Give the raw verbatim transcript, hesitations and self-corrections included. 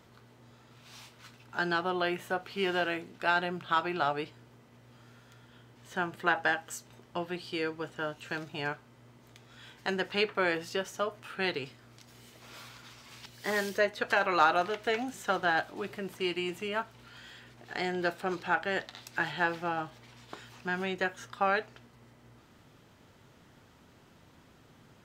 another lace up here that I got in Hobby Lobby. Some flatbacks over here with a trim here. And the paper is just so pretty. And I took out a lot of the things so that we can see it easier. In the front pocket I have a Memory Dex card.